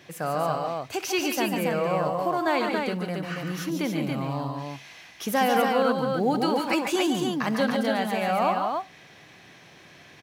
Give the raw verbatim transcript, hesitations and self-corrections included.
그래서 택시기사인데요. 코로나십구 때문에 많이 힘드네요. 기사 여러분 모두 파이팅! 안전운전하세요.